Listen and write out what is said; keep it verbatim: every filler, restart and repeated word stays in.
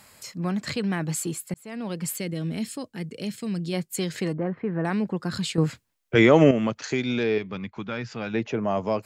בואו נתחיל מהבסיס. תעשה לנו רגע סדר, מאיפה עד איפה מגיע ציר פילדלפי ולמה הוא כל כך חשוב? היום הוא מתחיל בנקודה הישראלית של מעבר